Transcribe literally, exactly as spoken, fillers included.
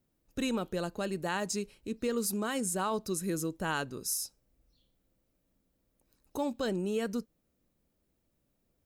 Prima pela qualidade e pelos mais altos resultados. Companhia do